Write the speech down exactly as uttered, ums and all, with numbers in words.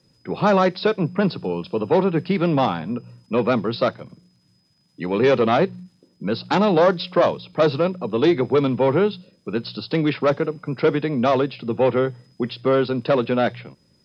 to highlight certain principles for the voter to keep in mind November second. You will hear tonight Miss Anna Lord Strauss, president of the League of Women Voters, with its distinguished record of contributing knowledge to the voter which spurs intelligent action.